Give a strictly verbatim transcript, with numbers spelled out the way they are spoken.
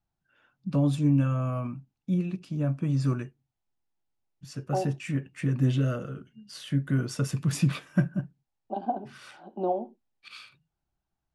dans une euh, île qui est un peu isolée. Je ne sais pas si Oh, tu, tu as déjà euh, su que ça c'est possible. non.